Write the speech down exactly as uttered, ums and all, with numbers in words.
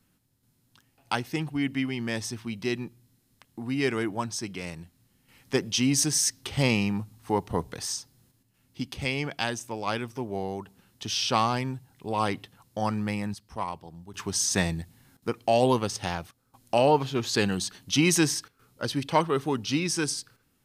I think we would be remiss if we didn't reiterate once again that Jesus came for a purpose. He came as the light of the world to shine light on man's problem, which was sin, that all of us have. All of us are sinners. Jesus, as we've talked about before, Jesus